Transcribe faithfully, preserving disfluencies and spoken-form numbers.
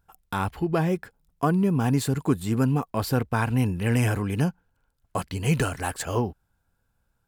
आफूबाहेक अन्य मानिसहरूको जीवनमा असर पार्ने निर्णयहरू लिन अति नै डर लाग्छ हौ।